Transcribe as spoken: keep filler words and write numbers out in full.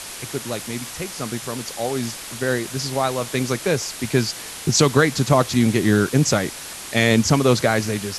it could like maybe take something from. It's always very, this is why I love things like this, because it's so great to talk to you and get your insight. And some of those guys, they just